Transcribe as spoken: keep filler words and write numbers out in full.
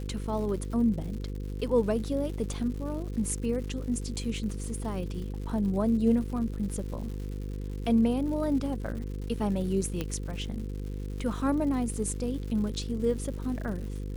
to follow its own bent. It will regulate the temporal and spiritual institutions of society upon one uniform principle. And man will endeavor, if I may use the expression, to harmonize the state in which he lives upon earth